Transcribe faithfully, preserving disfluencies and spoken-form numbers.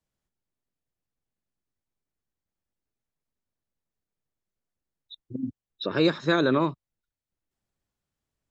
صحيح فعلا اه.